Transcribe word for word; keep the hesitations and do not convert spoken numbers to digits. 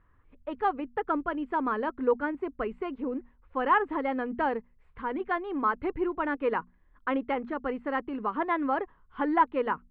एका वित्त कंपनीचा मालक लोकांचे पैसे घेऊन फरार झाल्यानंतर स्थानिकांनी माथेफिरूपणा केला आणि त्यांच्या परिसरातील वाहनांवर हल्ला केला.